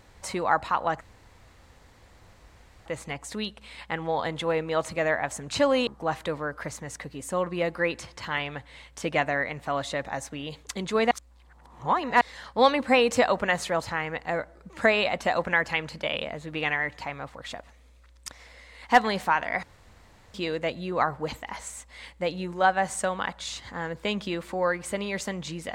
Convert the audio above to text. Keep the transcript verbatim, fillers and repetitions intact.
to our potluck this next week, and we'll enjoy a meal together of some chili, leftover Christmas cookies. So it'll be a great time together in fellowship as we enjoy that. Well, let me pray to open us real time, uh, pray to open our time today as we begin our time of worship. Heavenly Father, thank you that you are with us, that you love us so much. Um, thank you for sending your son Jesus